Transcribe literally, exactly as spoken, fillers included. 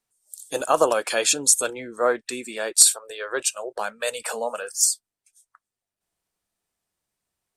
In other locations the new road deviates from the original by many kilometres.